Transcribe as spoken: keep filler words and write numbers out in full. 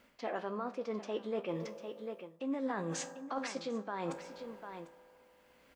of a multidentate ligand in the lungs. Oxygen binds